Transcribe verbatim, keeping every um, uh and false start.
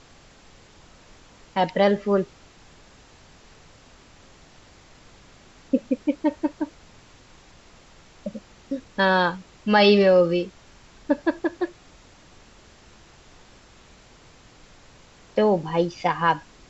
अप्रैल फूल। हाँ, मई में वो भी। तो भाई साहब